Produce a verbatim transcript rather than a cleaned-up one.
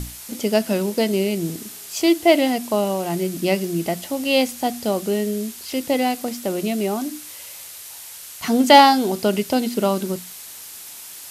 제가 결국에는 실패를 할 거라는 이야기입니다. 초기의 스타트업은 실패를 할 것이다. 왜냐면 당장 어떤 리턴이 돌아오는 것